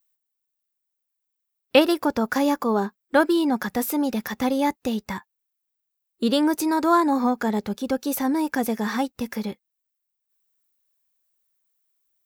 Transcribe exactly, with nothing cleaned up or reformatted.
エリコとカヤ子はロビーの片隅で語り合っていた。入り口のドアの方から時々寒い風が入ってくる。